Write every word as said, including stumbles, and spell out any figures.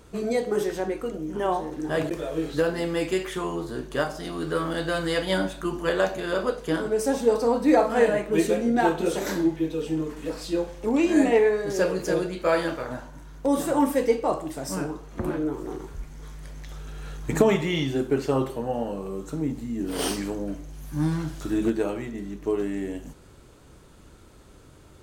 Vignette, moi j'ai jamais connu. Non. non. Donnez-moi quelque chose, car si vous ne me donnez rien, je couperai la queue à votre quin. Mais ça je l'ai entendu après avec M. Limard. Ou puis dans une autre version. Oui, ouais. mais. Euh, ça vous, ça vous dit pas rien par là. On ne le fêtait pas de toute façon. Ouais. Ouais. Non, non, non. Mais quand il dit, ils appellent ça autrement, euh, comme il dit, euh, ils vont. Mmh. Quand les gars d'Herville, il dit pas les.